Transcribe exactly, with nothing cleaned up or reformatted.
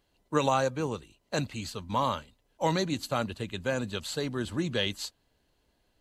reliability, and peace of mind. Or maybe it's time to take advantage of Saber's rebates